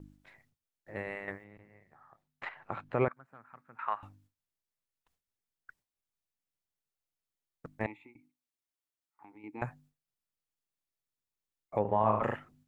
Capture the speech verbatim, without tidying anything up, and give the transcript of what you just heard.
آه، اختار لك مثلا حرف الحاء. ماشي. حميدة. عمر.